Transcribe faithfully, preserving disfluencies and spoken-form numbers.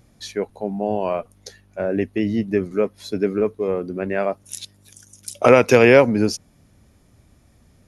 sur comment euh, euh, les pays développent, se développent euh, de manière à l'intérieur, mais aussi